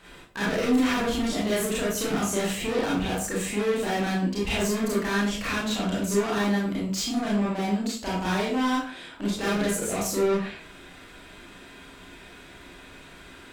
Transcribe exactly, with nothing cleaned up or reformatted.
Aber irgendwie habe ich mich in der Situation auch sehr fehl am Platz gefühlt, weil man die Person so gar nicht kannte und in so einem intimen Moment dabei war. Und ich glaube, das ist auch so